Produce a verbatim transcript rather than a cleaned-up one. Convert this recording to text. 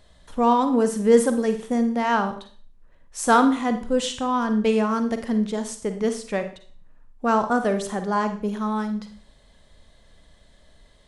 throng was visibly thinned out. Some had pushed on beyond the congested district, while others had lagged behind.